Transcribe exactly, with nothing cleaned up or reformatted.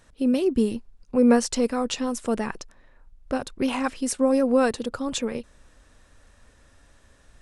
He may be. We must take our chance for that. But we have his royal word to the contrary.